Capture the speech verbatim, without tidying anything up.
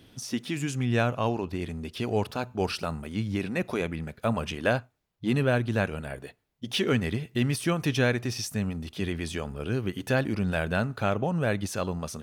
sekiz yüz milyar avro değerindeki ortak borçlanmayı yerine koyabilmek amacıyla yeni vergiler önerdi. İki öneri, emisyon ticareti sistemindeki revizyonları ve ithal ürünlerden karbon vergisi alınmasını